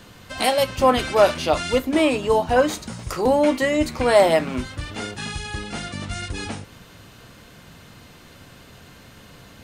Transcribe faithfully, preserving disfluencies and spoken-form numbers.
Electronic Workshop with me, your host, Cool Dude Clem.